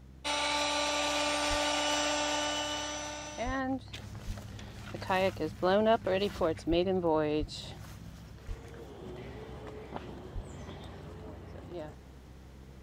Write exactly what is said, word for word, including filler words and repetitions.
And the kayak is blown up, ready for its maiden voyage.